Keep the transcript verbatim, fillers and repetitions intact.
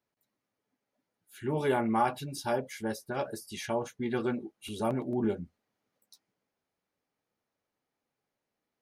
Florian Martens Halbschwester ist die Schauspielerin Susanne Uhlen.